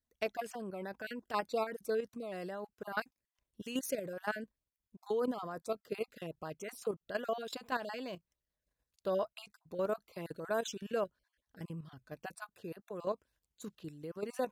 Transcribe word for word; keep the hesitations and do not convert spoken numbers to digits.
एका संगणकान ताचे आड जैत मेळयल्या उपरांत ली सॅडोलान गो नांवाचो खेळ खेळपाचेंच सोडटलो अशें थारायलें. तो एक बरो खेळगडो आशिल्लो आनी म्हाका ताचो खेळ पळोवप चुकिल्लेवरी जाता.